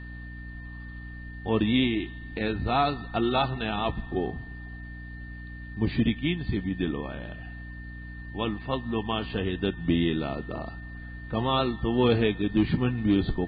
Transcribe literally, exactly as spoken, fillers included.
और ये एजाज अल्लाह ने आपको मुशरिकीन से भी दिलवाया है। वल फज़्लु मा शहिदत बिही अल-आदा, कमाल तो वो है कि दुश्मन भी उसको